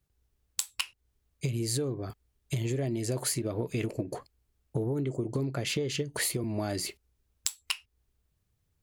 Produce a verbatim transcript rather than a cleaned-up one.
Erizooba enjura neeza kusiibaho erikugwa, obundi kuruga omu kasheeshe kuhika omu mwazyo.